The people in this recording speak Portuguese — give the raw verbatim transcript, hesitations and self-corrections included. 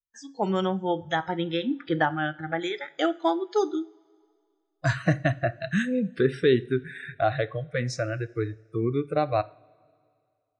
como eu não vou dar pra ninguém, porque dá maior trabalheira, eu como tudo. Perfeito. A recompensa, né? Depois de todo o trabalho.